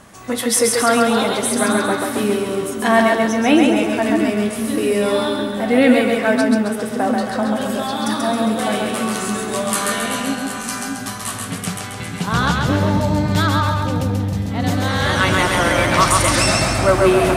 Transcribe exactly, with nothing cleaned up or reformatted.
which was so tiny and just surrounded by fields, and it was amazing. It kind of made me feel, I don't know, maybe how Ginny must have felt to come from such a tiny place. I met her in Austin, where we